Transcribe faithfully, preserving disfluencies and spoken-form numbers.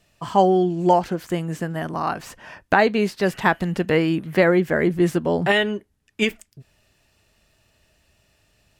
a whole lot of things in their lives. Babies just happen to be very, very visible. And if